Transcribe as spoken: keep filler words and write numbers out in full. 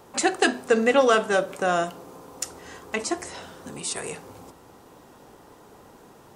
I took the, the middle of the, the, I took, let me show you.